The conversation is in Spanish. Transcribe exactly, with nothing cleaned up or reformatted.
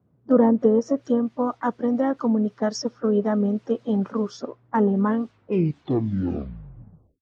Durante ese tiempo aprende a comunicarse fluidamente en ruso, alemán e italiano.